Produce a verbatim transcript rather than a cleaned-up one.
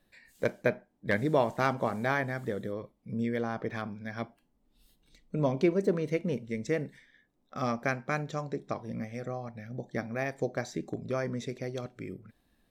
แต่แต่อย่างที่บอกตามก่อนได้นะครับเดี๋ยวเดี๋ยวมีเวลาไปทำนะครับคุณหมอกิมก็จะมีเทคนิคอย่างเช่นการปั้นช่อง TikTok ยังไงให้รอดนะเขาบอกอย่างแรกโฟกัสที่กลุ่มย่อยไม่ใช่แค่ยอดวิว